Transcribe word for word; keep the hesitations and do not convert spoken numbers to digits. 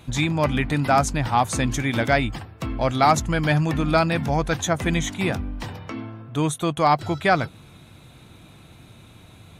Gym और Latin दास ने half century लगाई और लास्ट में महमूदुल्लाह ने बहुत अच्छा फिनिश किया। दोस्तों, तो आपको क्या लगता है?